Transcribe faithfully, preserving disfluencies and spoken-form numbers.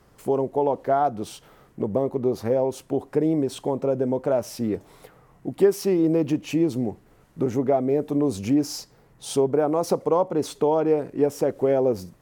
foram colocados no banco dos réus por crimes contra a democracia. O que esse ineditismo do julgamento nos diz sobre a nossa própria história e as sequelas